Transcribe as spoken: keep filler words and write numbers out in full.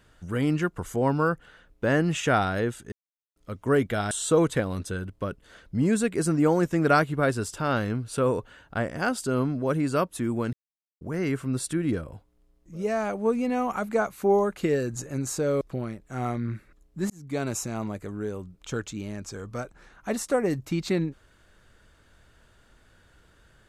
Ranger, performer, Ben Shive, a great guy, so talented, but music isn't the only thing that occupies his time, so I asked him what he's up to when he's away from the studio. Yeah, well, you know, I've got four kids, and so, point, um, this is gonna sound like a real churchy answer, but I just started teaching.